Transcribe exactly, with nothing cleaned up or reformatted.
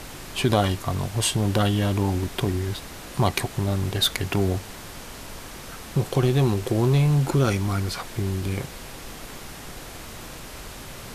主題歌の星のダイアローグという、まあ、曲なんですけど、もうこれでもごねんぐらい前の作品で、